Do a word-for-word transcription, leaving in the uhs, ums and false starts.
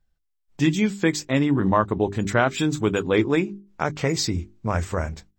Did you fix any remarkable contraptions with it lately? Ah, Casey, my friend.